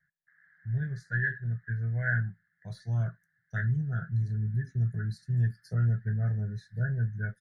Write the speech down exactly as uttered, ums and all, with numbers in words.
Мы настоятельно призываем посла Танина незамедлительно провести неофициальное пленарное заседание для